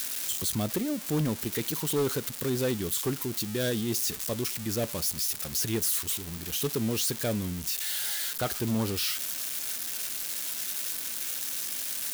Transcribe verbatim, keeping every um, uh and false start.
Посмотрел, понял, при каких условиях это произойдет, сколько у тебя есть подушки безопасности, там, средств, условно говоря, что ты можешь сэкономить, как ты можешь